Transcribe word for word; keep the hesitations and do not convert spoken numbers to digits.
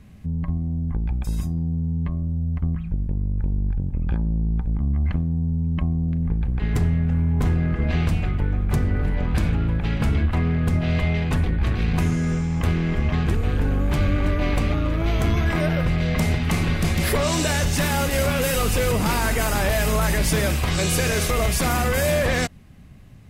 And cities full of sorry.